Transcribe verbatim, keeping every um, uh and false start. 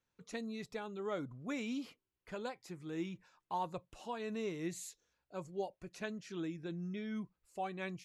ten years down the road, we collectively are the pioneers of what potentially the new financial